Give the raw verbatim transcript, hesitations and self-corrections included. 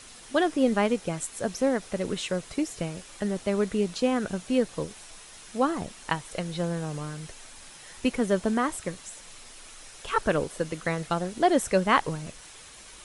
One of the invited guests observed that it was Shrove Tuesday, and that there would be a jam of vehicles. "Why?" asked M. Gillenormand. "Because of the maskers." "Capital!" said the grandfather. "Let us go that way."